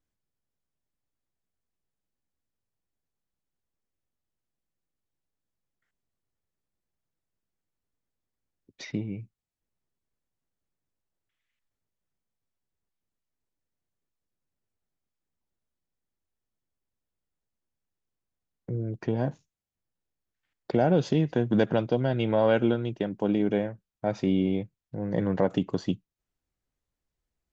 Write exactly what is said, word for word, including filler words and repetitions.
Sí, mm, claro, claro, sí, de, de pronto me animo a verlo en mi tiempo libre, así un- en un ratico, sí.